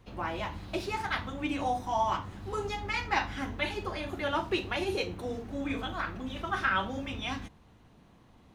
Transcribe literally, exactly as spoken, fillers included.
ไว้อะไอ้เหี้ยขนาดมึงวิดีโอคอลอะมึงยังแม่งแบบหันไปให้ตัวเองคนเดียวแล้วปิดไม่ให้เห็นกูกูอยู่ข้างหลังมึงยังต้องหามุมอย่างเงี้ย